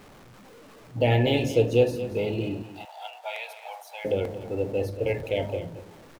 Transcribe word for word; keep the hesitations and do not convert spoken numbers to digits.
Daniel suggests Bailey, an unbiased outsider, to the desperate captain.